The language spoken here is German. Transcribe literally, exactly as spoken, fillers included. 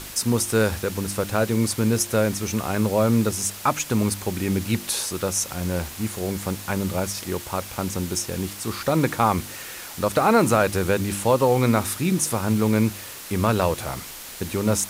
Es musste der Bundesverteidigungsminister inzwischen einräumen, dass es Abstimmungsprobleme gibt, sodass eine Lieferung von einunddreißig Leopard-Panzern bisher nicht zustande kam. Und auf der anderen Seite werden die Forderungen nach Friedensverhandlungen immer lauter. Mit Jonas